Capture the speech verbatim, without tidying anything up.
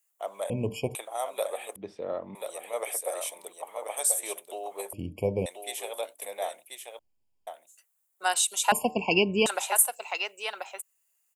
أما إنه بشكل عام لا بحب بس يعني ما بحب أعيش عند البحر، بحس في رطوبة في كذا يعني في شغلات تمنعني في شغلات يعني مش مش حاسة في الحاجات دي. أنا بحس في الحاجات دي أنا بحس